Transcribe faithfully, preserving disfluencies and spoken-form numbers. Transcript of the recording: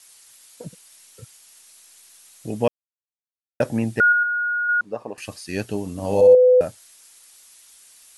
وبرضه مين تاني دخلوا في شخصيته ان هو